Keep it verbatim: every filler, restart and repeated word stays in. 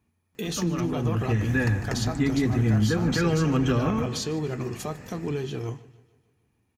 És un jugador ràpid, que sap desmarcar-se, sense negar el seu gran olfacte golejador.